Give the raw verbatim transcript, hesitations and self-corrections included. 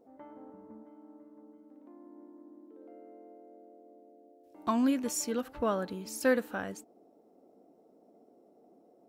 Only the seal of quality certifies